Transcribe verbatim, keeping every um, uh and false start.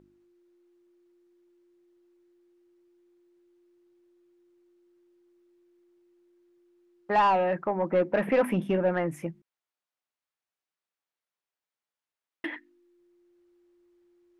Claro, es como que prefiero fingir demencia.